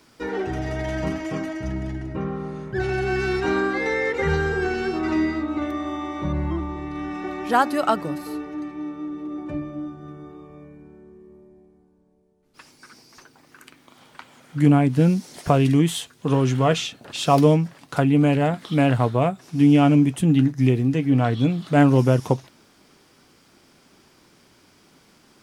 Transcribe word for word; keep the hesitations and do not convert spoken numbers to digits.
Radyo Agos. Günaydın, Parilus, Rojbaş, Shalom, Kalimera, merhaba. Dünyanın bütün dillerinde günaydın. Ben Robert Kopp.